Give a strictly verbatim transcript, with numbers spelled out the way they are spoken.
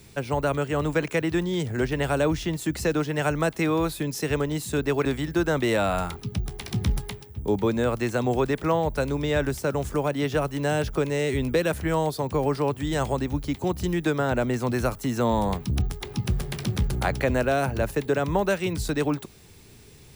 La gendarmerie en Nouvelle-Calédonie. Le général Aouchine succède au général Mathéos. Une cérémonie se déroule de ville de Dimbéa. Au bonheur des amoureux des plantes, à Nouméa, le salon floralier jardinage connaît une belle affluence encore aujourd'hui. Un rendez-vous qui continue demain à la Maison des Artisans. À Canala, la fête de la mandarine se déroule